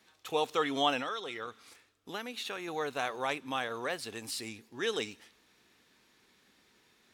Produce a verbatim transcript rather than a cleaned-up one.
twelve thirty-one and earlier, let me show you where that Reitmeyer residency really